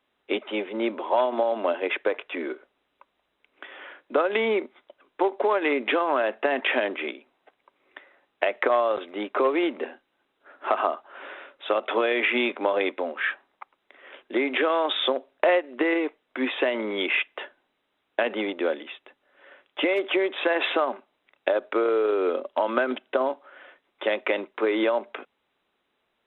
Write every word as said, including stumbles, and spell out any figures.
est-il venu vraiment moins respectueux. Dans les pourquoi les gens ont tant changé? À cause du COVID? Haha, c'est tragique ma réponse. Les gens sont aidés puissannistes, individualistes. Tiens, tu de cinq cents, un peu en même temps qu'un qu'un payant